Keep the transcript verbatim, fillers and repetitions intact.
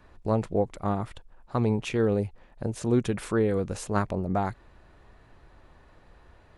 Blunt walked aft, humming cheerily, and saluted Frere with a slap on the back.